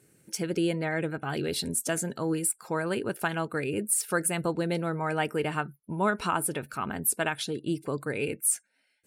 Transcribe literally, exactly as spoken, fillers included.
Activity and narrative evaluations doesn't always correlate with final grades. For example, women were more likely to have more positive comments, but actually equal grades.